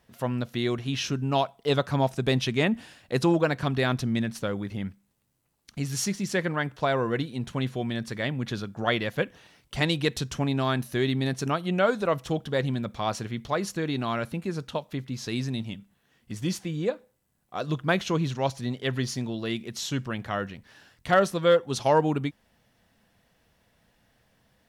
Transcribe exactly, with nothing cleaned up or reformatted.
from the field. He should not ever come off the bench again. It's all going to come down to minutes, though, with him. He's the sixty-second ranked player already in twenty-four minutes a game, which is a great effort. Can he get to twenty-nine, thirty minutes a night? You know that I've talked about him in the past, that if he plays thirty a night, I think there's a top fifty season in him. Is this the year? Uh, look, make sure he's rostered in every single league. It's super encouraging. Caris LeVert was horrible to be...